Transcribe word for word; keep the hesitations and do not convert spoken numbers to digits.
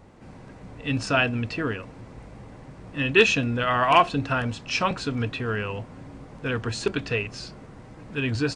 inside the material. In addition, there are oftentimes chunks of material that are precipitates that exist